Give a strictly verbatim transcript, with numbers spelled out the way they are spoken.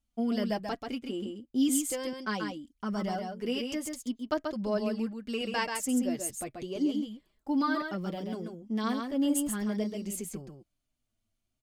ಮೂಲದ ಪತ್ರಿಕೆ eastern I ಅವರ ಗ್ರೇಟೆಸ್ಟ್ ಇಪ್ಪತ್ತು ಬಾಲಿವುಡ್ ಪ್ಲೇಬ್ಯಾಕ್ ಸಿಂಗರ್ಸ್ ಪಟ್ಟಿಯಲ್ಲಿ ಕುಮಾರ್ ಅವರನ್ನು ನಾಲ್ಕನೇ ಸ್ಥಾನದಲ್ಲಿರಿಸಿತು.